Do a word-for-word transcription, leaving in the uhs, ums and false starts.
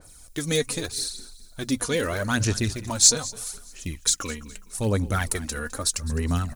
Give me a kiss. I declare I am agitated myself, she exclaimed, falling back into her customary manner.